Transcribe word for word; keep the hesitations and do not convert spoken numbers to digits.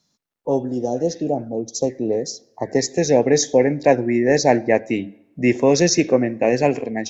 Oblidades durant molts segles, aquestes obres foren traduïdes al llatí, difoses i comentades al Renaixement.